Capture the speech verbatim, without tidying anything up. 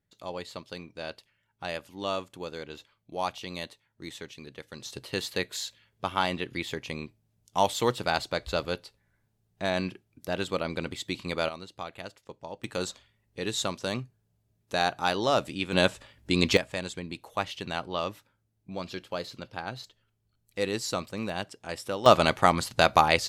It's always something that I have loved, whether it is watching it, researching the different statistics behind it, researching all sorts of aspects of it. And that is what I'm going to be speaking about on this podcast, football, because it is something that I love, even if being a Jet fan has made me question that love once or twice in the past. It is something that I still love, and I promise that that bias